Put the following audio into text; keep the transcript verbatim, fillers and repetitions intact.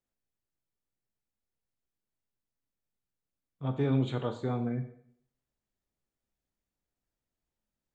No tienes mucha razón, ¿eh?